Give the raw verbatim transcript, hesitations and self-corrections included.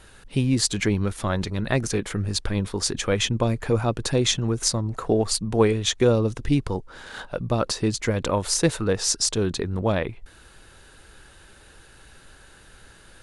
He used to dream of finding an exit from his painful situation by cohabitation with some coarse, boyish girl of the people, but his dread of syphilis stood in the way.